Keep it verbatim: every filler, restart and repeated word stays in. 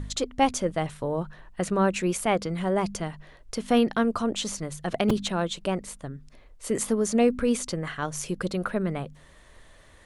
It better, therefore, as Marjorie said in her letter, to feign unconsciousness of any charge against them, since there was no priest in the house who could incriminate